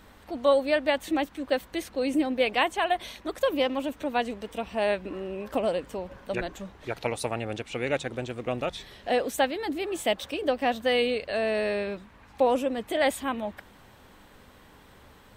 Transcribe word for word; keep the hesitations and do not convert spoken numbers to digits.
bo uwielbia trzymać piłkę w pysku i z nią biegać, ale no kto wie, może wprowadziłby trochę kolorytu do jak, meczu. Jak to losowanie będzie przebiegać? Jak będzie wyglądać? E, ustawimy dwie miseczki, do każdej e, położymy tyle samo